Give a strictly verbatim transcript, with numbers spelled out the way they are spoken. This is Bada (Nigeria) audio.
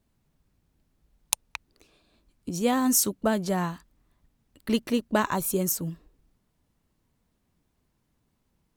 Vyasu kpaja klik-klik kpa asiensu.